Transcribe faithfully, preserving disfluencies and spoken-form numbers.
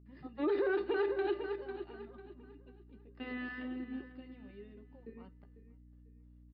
他にもいろいろ候補あった。